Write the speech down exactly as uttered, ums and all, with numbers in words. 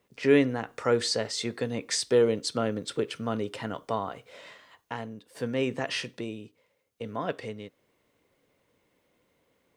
during that process, you're going to experience moments which money cannot buy. And for me, that should be, in my opinion,